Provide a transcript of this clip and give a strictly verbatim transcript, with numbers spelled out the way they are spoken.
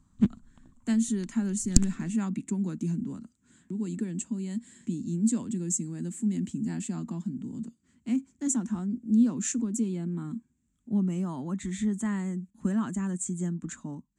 但是它的吸烟率还是要比中国低很多的。如果一个人抽烟，比饮酒这个行为的负面评价是要高很多的。哎，那小桃，你有试过戒烟吗？我没有，我只是在回老家的期间不抽。